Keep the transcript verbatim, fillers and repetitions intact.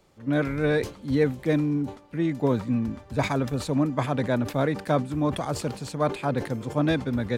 ነር የቭገን ፕሪጎዚን ዝሓለፈ ሰሞን ብሓደጋ ነፋሪት ካብ ዝሞቱ ዓሰርተ ሰባት ሓደ ከም ዝኾነ ብመገ